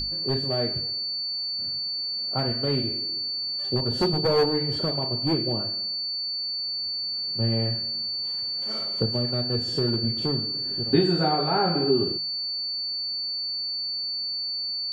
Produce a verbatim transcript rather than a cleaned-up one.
it's like I done made it. When the Super Bowl rings come, I'm gonna get one. Man, that might not necessarily be true. You know? This is our livelihood.